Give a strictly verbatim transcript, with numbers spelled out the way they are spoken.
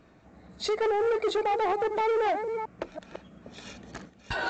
সেখানে অন্য কিছু বাধা হতে পারে না।